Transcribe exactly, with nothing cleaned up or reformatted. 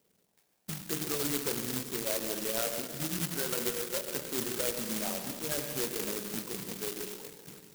Il petrolio permette agli alleati di vincere la guerra e suoi dotati di navi e altri economici con modelli opposti.